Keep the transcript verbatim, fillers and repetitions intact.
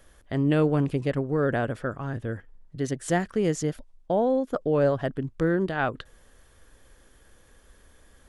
and no one can get a word out of her either. It is exactly as if all the oil had been burned out.